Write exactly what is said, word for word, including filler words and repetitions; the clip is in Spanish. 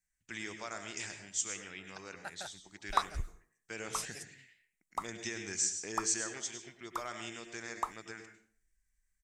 Plío para mí un sueño y no duerme, eso es un poquito irónico, pero ¿me entiendes? Eh, sería un sueño cumplido para mí no tener, no tener